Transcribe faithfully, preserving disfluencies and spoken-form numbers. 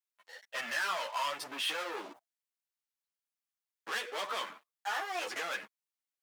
And now, on to the show. Britt, welcome. Hi. How's it going?